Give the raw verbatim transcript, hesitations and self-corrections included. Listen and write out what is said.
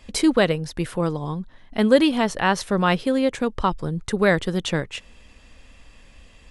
two weddings before long, and Liddy has asked for my heliotrope poplin to wear to the church.